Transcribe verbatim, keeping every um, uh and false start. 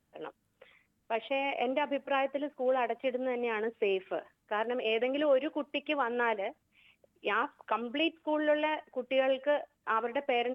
പക്ഷേ എന്റെ അഭിപ്രായത്തിൽ സ്കൂൾ അടച്ചിടുന്നത് തന്നെയാണ് സേഫ്. കാരണം ഏതെങ്കിലും ഒരു കുട്ടിക്ക് വന്നാല് ആ കംപ്ലീറ്റ് സ്കൂളിലുള്ള കുട്ടികൾക്ക് അവരുടെ പേരൻസ്